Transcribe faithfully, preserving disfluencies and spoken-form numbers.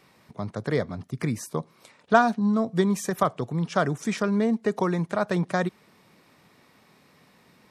cinquantatré avanti Cristo, l'anno venisse fatto cominciare ufficialmente con l'entrata in carica